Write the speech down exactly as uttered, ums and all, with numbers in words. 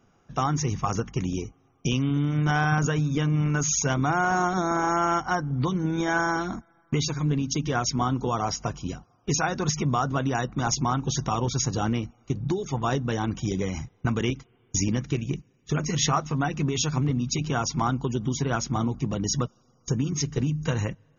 शैतान से हिफाजत के लिए। इन्ना ज़य्यना अस्समाअ दुनिया, बेशक हमने नीचे के आसमान को आरास्ता किया। इस आयत और इसके बाद वाली आयत में आसमान को सितारों से सजाने के दो फवाइद बयान किए गए हैं। नंबर एक, जीनत के लिए। चुनांचे इरशाद फरमाया कि बेशक हमने नीचे के आसमान को, जो दूसरे आसमानों की बनिस्बत जमीन से करीब तर है,